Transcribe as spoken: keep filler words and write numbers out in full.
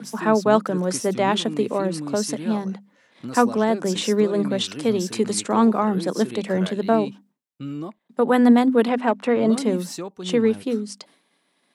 How welcome was the dash of the oars close at hand. How gladly she relinquished Kitty to the strong arms that lifted her into the boat. But when the men would have helped her in too, she refused.